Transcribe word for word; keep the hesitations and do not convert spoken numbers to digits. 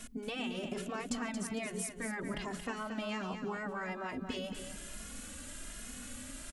Nay, if my time is near, the Spirit would have found me out wherever I might be.